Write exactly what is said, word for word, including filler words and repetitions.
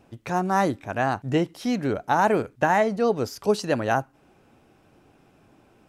行かないから、できる、ある、大丈夫、少しでもやって